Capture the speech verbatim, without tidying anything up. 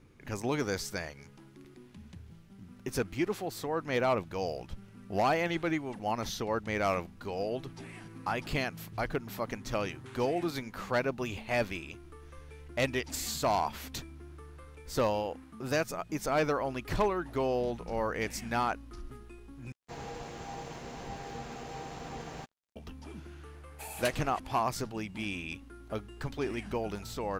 Because look at this thing. It's a beautiful sword made out of gold. Why anybody would want a sword made out of gold, I can't, I couldn't fucking tell you. Gold is incredibly heavy, and it's soft. So, that's, it's either only colored gold, or it's not gold. That cannot possibly be a completely golden sword.